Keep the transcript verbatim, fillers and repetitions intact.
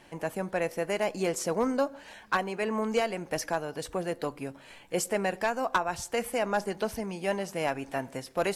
alimentación perecedera y el segundo a nivel mundial en pescado, después de Tokio. Este mercado abastece a más de doce millones de habitantes. Por